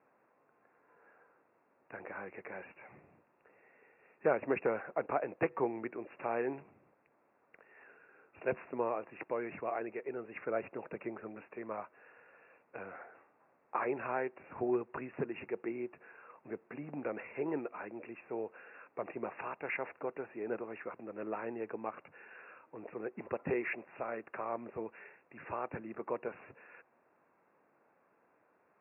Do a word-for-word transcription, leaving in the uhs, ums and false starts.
Danke, Heiliger Geist. Ja, ich möchte ein paar Entdeckungen mit uns teilen. Das letzte Mal, als ich bei euch war, einige erinnern sich vielleicht noch, da ging es um das Thema äh, Einheit, hohe priesterliche Gebet. Und wir blieben dann hängen eigentlich so beim Thema Vaterschaft Gottes. Ihr erinnert euch, wir hatten dann eine Line hier gemacht und so eine Impartation-Zeit kam, so die Vaterliebe Gottes